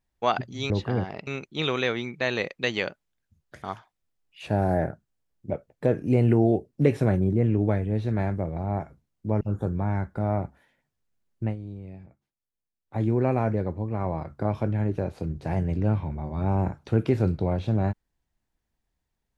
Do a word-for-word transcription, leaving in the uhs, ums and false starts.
ว่ายิ่งใช้เราก็แบบยิ่งยิ่งรู้เร็วยิ่งได้เลยได้เยอะเนาะใช่แบบก็เรียนรู้เด็กสมัยนี้เรียนรู้ไวด้วยใช่ไหมแบบว่าบอลส่วนมากก็ในอายุราวๆเดียวกับพวกเราอ่ะก็ค่อนข้างที่จะสนใจในเรื่องของแบบว่าธุรกิจส่วนตัวใช่ไหม